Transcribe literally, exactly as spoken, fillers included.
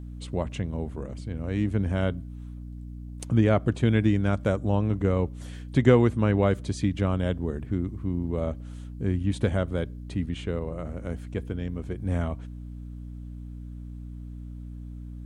watching over us. You know, I even had the opportunity not that long ago to go with my wife to see John Edward, who who uh, used to have that T V show. Uh, I forget the name of it now.